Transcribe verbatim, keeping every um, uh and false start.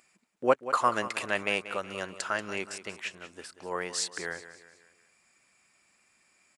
What comment can I make on the untimely extinction of this glorious spirit?